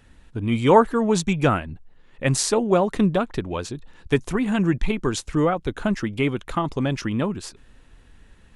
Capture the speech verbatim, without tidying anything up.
The New Yorker was begun, and so well conducted was it that three hundred papers throughout the country gave it complimentary notices.